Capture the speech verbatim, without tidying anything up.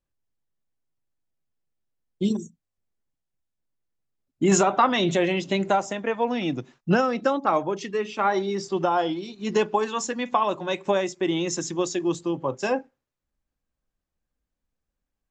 Ex- Exatamente, a gente tem que estar sempre evoluindo. Não, então tá, eu vou te deixar aí estudar aí e depois você me fala como é que foi a experiência, se você gostou, pode ser?